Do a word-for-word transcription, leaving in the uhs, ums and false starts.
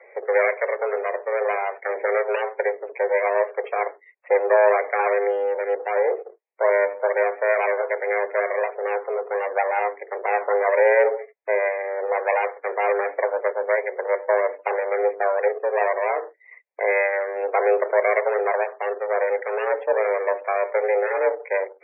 Si tuviera que recomendarte de las canciones más tristes que he llegado a escuchar siendo acá de mi, de mi país, pues podría ser algo que tenga que ver relacionado con, con las baladas que cantaba Juan Gabriel, eh, las baladas que cantaba el maestro José José, que por cierto es también de mis favoritos, la verdad. Eh, también te podría recomendar bastante Gabriel Camacho de Los Cadetes Linares, que